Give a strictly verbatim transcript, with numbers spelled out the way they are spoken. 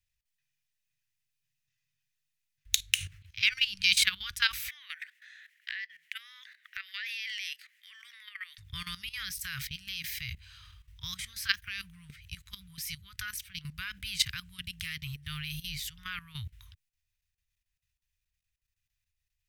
Erin Ijesha waterfall, Ado Awaye Lake, Olumoro, Oromiyan Staff, Ile-Ife, Osun Sacred Grove, Ikogosi Water Spring, Bar Beach, Agodi Garden, Idore East, Suma Rock.